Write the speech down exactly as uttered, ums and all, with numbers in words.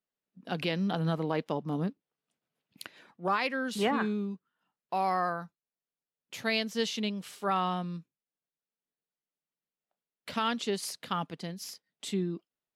again, another light bulb moment. Riders yeah. who are transitioning from conscious competence to